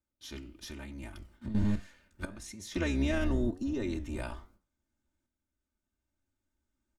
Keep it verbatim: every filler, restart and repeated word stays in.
של, של העניין. Mm-hmm. והבסיס של העניין הוא אי הידיעה.